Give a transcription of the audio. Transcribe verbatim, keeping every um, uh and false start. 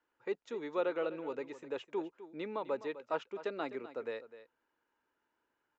ಹೆಚ್ಚು ವಿವರಗಳನ್ನು ಒದಗಿಸಿದಷ್ಟು ನಿಮ್ಮ ಬಜೆಟ್ ಅಷ್ಟು ಚೆನ್ನಾಗಿರುತ್ತದೆ.